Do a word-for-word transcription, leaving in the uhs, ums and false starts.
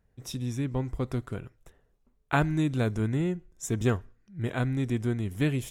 Utiliser bande protocole. Amener de la donnée, c'est bien, mais amener des données vérifiées